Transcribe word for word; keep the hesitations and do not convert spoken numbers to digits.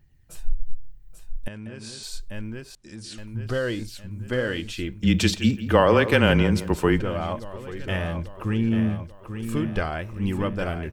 And this and this is very very cheap. You just eat garlic and onions before you go out, and green food dye, and you rub that on your